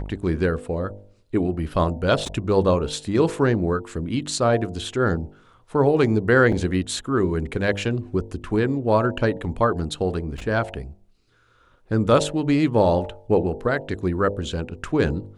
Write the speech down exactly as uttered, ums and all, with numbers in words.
Particularly, therefore, it will be found best to build out a steel framework from each side of the stern for holding the bearings of each screw in connection with the twin watertight compartments holding the shafting. And thus will be evolved what will practically represent a twin